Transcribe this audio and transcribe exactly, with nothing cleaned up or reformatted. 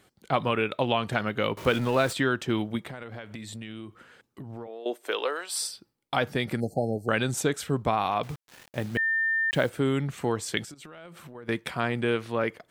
outmoded a long time ago. But in the last year or two, we kind of have these new role fillers, I think, in the form of Ren and Six for Bob and Typhoon for Sphinx's Rev, where they kind of like,